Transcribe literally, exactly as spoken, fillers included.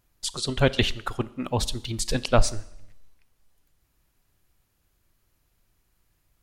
aus gesundheitlichen Gründen aus dem Dienst entlassen.